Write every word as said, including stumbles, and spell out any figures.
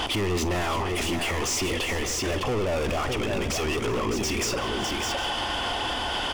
Here it is now, if you care to see it. And I pulled it out of the document and exhibited the Roman Zisa.